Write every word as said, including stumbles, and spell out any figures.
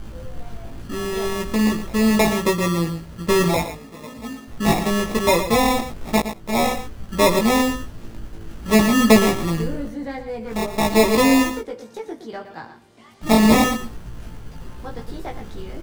もっと小さく切る。